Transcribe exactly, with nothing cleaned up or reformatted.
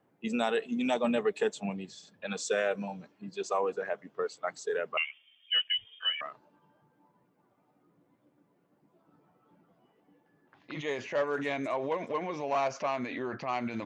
he's not a, you're not gonna never catch him when he's in a sad moment. He's just always a happy person. I can say that about him. E J, it's Trevor again. Uh, when when was the last time that you were timed in the